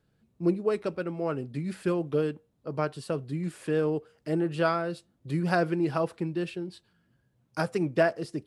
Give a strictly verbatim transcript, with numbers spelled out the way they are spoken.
when you wake up in the morning, do you feel good about yourself? Do you feel energized? Do you have any health conditions? I think that is the